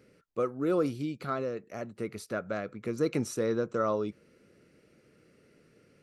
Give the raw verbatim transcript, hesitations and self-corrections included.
But really, he kind of had to take a step back because they can say that they're all equal.